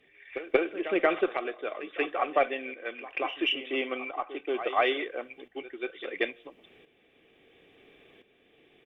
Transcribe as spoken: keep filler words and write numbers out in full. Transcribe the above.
Das ist eine ganze Palette. Also es fängt an bei den ähm, klassischen Themen, Artikel drei ähm, im Grundgesetz zu ergänzen.